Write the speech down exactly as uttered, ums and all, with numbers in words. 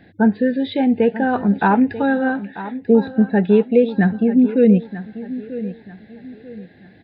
Französische Entdecker und Abenteurer suchten vergeblich nach diesem König.